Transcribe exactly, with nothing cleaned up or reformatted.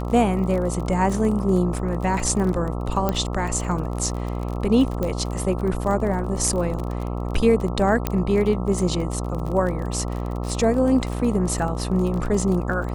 Then there was a dazzling gleam from a vast number of polished brass helmets, beneath which, as they grew farther out of the soil, appeared the dark and bearded visages of warriors, struggling to free themselves from the imprisoning earth.